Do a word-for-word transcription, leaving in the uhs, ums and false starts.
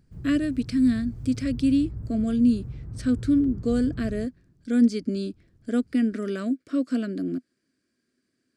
आरो बिथाङा दिथागिरि कमलनि सावथुन गल आरो रनजीतनि रक एन्ड र'लआव फाव खालामदोंमोन।